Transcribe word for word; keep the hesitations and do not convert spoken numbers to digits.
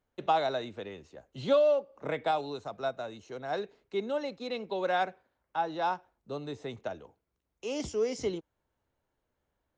paga la diferencia. Yo recaudo esa plata adicional que no le quieren cobrar allá donde se instaló. Eso es el